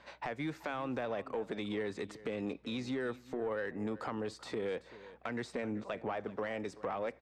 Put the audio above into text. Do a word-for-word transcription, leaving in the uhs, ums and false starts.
Have you found that like over the years it's been easier for newcomers to understand like why the brand is Brolic